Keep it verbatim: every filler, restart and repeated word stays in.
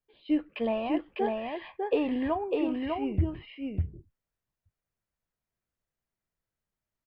suclès et longue fût.